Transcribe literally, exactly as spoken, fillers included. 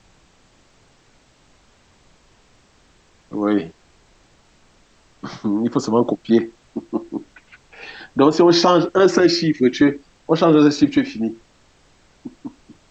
Oui, il faut seulement copier. Donc, si on change un seul chiffre, tu, on change un seul chiffre, tu es fini.